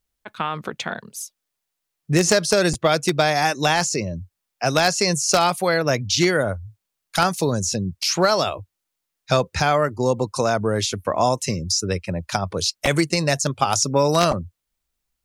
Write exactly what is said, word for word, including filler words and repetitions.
dot com for terms. This episode is brought to you by Atlassian. Atlassian software like Jira, Confluence, and Trello help power global collaboration for all teams so they can accomplish everything that's impossible alone.